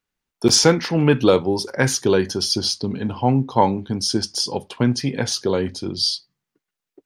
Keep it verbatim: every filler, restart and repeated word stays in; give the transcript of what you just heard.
The Central Midlevels escalator system in Hong Kong consists of twenty escalators.